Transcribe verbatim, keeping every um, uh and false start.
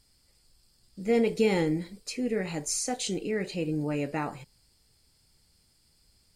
Then again, Tudor had such an irritating way about him.